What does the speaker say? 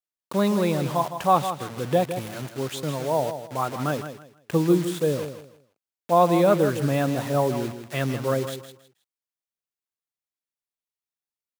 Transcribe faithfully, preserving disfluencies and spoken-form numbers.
Klingly and Tosford, the deckhands, were sent aloft by the mate to loose sail, while the others manned the halyards and the braces.